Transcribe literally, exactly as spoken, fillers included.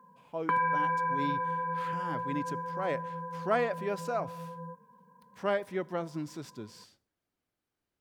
hope that we have. We need to pray it. Pray it for yourself. Pray it for your brothers and sisters.